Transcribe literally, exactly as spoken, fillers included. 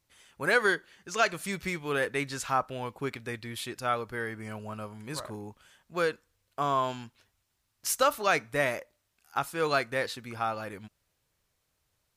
Whenever it's like a few people that they just hop on quick if they do shit. Tyler Perry being one of them is right. cool, but um, stuff like that, I feel like that should be highlighted.